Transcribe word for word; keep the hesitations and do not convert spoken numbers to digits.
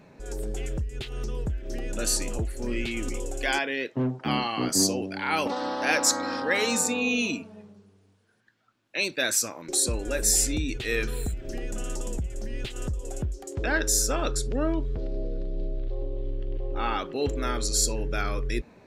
Let's see. Hopefully we got it. Ah, sold out. That's crazy. Ain't that something? So let's see if that sucks, bro. Ah, both knives are sold out. They